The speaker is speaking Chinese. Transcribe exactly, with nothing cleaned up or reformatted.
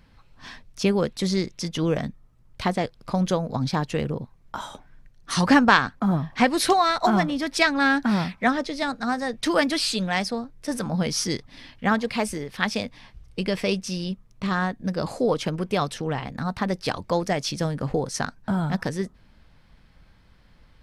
结果就是蜘蛛人他在空中往下坠落。哦，好看吧？嗯，还不错啊 ，opening 就这样啦。嗯，然后他就这样，然后他突然就醒来说这怎么回事？然后就开始发现一个飞机。他那个货全部掉出来，然后他的脚勾在其中一个货上，嗯，那可是